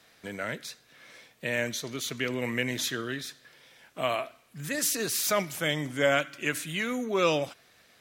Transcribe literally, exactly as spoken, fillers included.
nights. And so this will be a little mini-series. Uh, this is something that if you will